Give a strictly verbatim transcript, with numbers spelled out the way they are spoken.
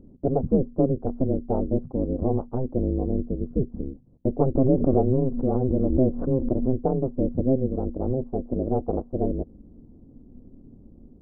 Per la sua storica fedeltà al vescovo di Roma anche nei momenti difficili. E quanto leggo dall'Annunzio Angelo Bessu presentandosi ai fedeli durante la messa celebrata la sera del